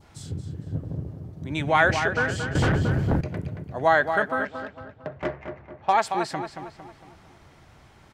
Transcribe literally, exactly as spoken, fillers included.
We need wire strippers, or wire crimpers, possibly some